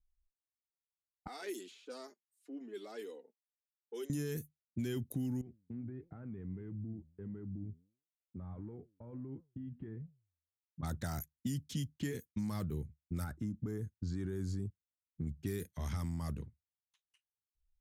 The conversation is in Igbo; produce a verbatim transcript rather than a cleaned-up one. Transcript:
Aisha Funmilayo, onye na-ekwuru ndị a na-emegbu emegbu na-alụ ọlụ ike maka ikike mmadụ na ikpe ziri ezi nke ọha mmadụ.